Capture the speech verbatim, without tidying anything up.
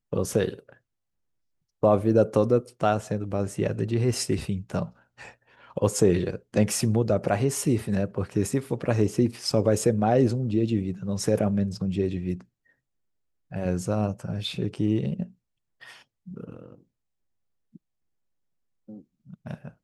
Ou seja, sua vida toda tá sendo baseada de Recife, então. Ou seja, tem que se mudar para Recife, né? Porque se for para Recife, só vai ser mais um dia de vida, não será menos um dia de vida. É, exato, acho que.